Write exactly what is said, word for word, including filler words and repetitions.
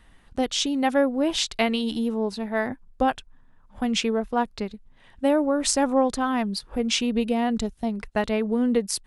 that she never wished any evil to her, but, when she reflected, there were several times when she began to think that a wounded spirit